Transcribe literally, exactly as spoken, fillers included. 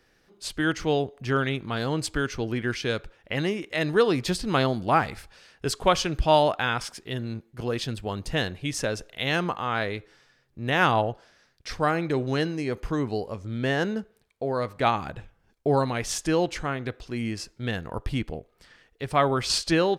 spiritual journey, my own spiritual leadership, and and really just in my own life. This question Paul asks in Galatians one ten. He says, am I now trying to win the approval of men or of God? Or am I still trying to please men or people? If I were still